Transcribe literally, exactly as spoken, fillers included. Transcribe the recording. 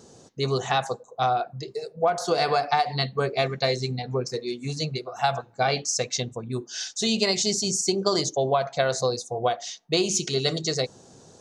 they will have a uh, the, whatsoever ad network, advertising networks that you're using, they will have a guide section for you. So you can actually see single is for what, carousel is for what. Basically, let me just